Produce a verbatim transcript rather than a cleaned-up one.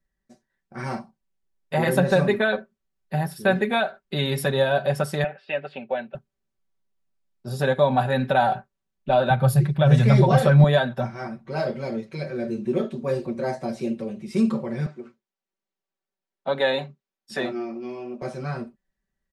Ajá, Es porque esa no son. estética, es esa Sí. estética y sería, esa sí es ciento cincuenta. Eso sería como más de entrada. La, la cosa es que, Sí, pero claro, es yo que tampoco soy igual, muy alto. ajá, claro, claro, es que la, la de interior tú puedes encontrar hasta ciento veinticinco por ejemplo. Ok, O sea, sí. no, no, no pasa nada.